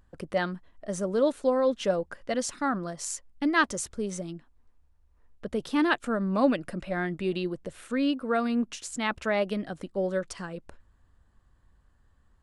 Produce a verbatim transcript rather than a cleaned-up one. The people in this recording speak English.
Look at them as a little floral joke that is harmless and not displeasing. But they cannot for a moment compare in beauty with the free-growing snapdragon of the older type.